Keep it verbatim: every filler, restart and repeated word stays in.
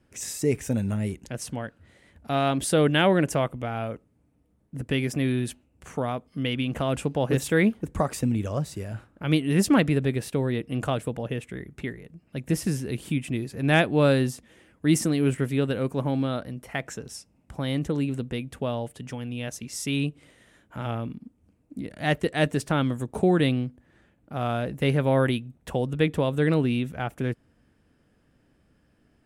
six in a night. That's smart. Um, so now we're going to talk about the biggest news prop maybe in college football with, history. With proximity to us, yeah. I mean, this might be the biggest story in college football history, period. Like, this is a huge news. And that was, recently it was revealed that Oklahoma and Texas plan to leave the Big twelve to join the S E C. Um, at the, at this time of recording, uh, they have already told the Big twelve they're going to leave after their